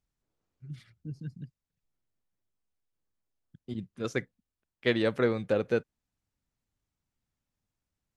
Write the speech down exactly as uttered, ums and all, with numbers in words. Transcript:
Y entonces quería preguntarte